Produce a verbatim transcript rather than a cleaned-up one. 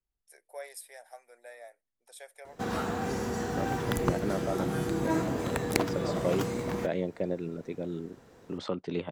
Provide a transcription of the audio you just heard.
كويس فيها الحمد لله. يعني انت شايف كده برضه؟ يعني انا فعلا احساس كويس بايا كان النتيجه اللي وصلت ليها.